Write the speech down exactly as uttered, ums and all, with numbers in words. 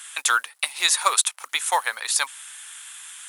entered, and his host put before him a simple